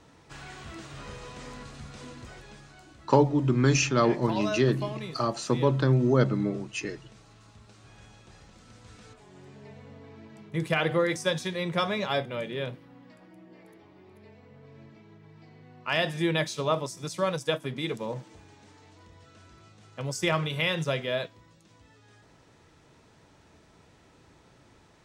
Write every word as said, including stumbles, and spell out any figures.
Kogut myślał o niedzieli, a w sobotę łeb mu ucięli. New category extension incoming? I have no idea. I had to do an extra level, so this run is definitely beatable. And we'll see how many hands I get.